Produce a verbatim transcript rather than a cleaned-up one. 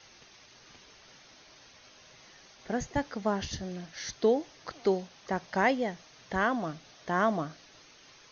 Простоквашино. Что? Кто? Такая? Тама, Тама.